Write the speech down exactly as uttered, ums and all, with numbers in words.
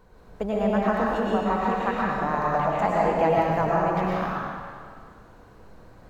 เป็นยังไงบ้างคะคุณอิงมาพักที่พักของเราประทับใจบริการเราบ้างไหมคะ